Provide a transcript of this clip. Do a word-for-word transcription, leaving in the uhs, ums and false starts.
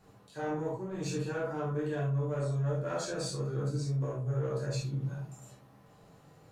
کم‌واکن نیشکر، پنبه، گندم و ذرت بخشی از صادرات زیمبابوه را تشکیل می‌دهند.